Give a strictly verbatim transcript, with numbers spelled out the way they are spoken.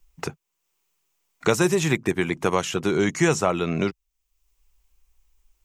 Gazetecilikle birlikte başladığı öykü yazarlığının